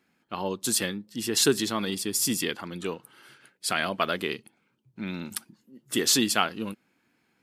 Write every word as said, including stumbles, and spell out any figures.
然后之前一些设计上的一些细节他们就想要把它给嗯解释一下，用